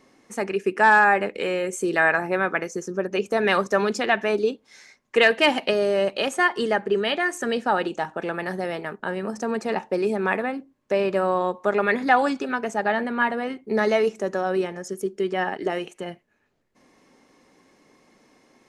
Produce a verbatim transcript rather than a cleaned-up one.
sacrificar. Eh, sí, la verdad es que me parece súper triste. Me gustó mucho la peli. Creo que eh, esa y la primera son mis favoritas, por lo menos de Venom. A mí me gustan mucho las pelis de Marvel, pero por lo menos la última que sacaron de Marvel no la he visto todavía. No sé si tú ya la viste.